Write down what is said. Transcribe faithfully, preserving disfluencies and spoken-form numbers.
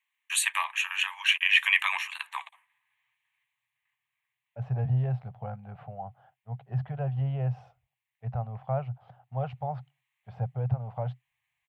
Je sais pas, j'avoue, je connais pas grand-chose là-dedans. Ah, c'est la vieillesse le problème de fond, hein. Donc, est-ce que la vieillesse est un naufrage? Moi, je pense que ça peut être un naufrage